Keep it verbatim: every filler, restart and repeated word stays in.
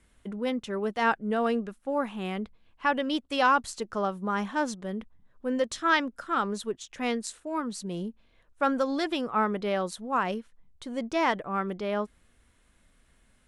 winter without knowing beforehand how to meet the obstacle of my husband when the time comes which transforms me from the living Armadale's wife to the dead Armadale.